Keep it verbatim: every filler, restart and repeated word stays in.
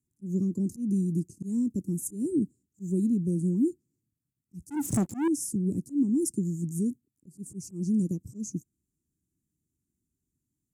vous rencontrez des, des clients potentiels, vous voyez les besoins, à quelle fréquence ou à quel moment est-ce que vous vous dites « OK, il faut changer notre approche » ou